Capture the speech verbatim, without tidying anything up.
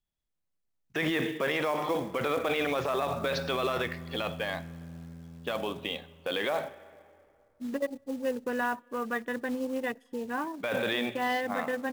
देखिए, पनीर आपको butter paneer masala best वाला देख खिलाते हैं, क्या बोलती हैं, चलेगा? बिल्कुल बिल्कुल, आप बटर पनीर ही रखिएगा, बेहतरीन। क्योंकि क्या है, हाँ। बटर